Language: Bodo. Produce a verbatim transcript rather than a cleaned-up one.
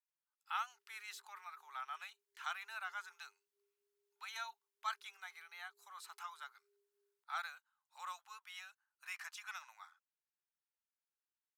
आं पेरिस कर्नारखौ लानानै थारैनो रागा जोंदों। बैयाव पार्किं नागिरनाया खर' साथाव जागोन आरो हरावबो बेयो रैखाथि गोनां नङा।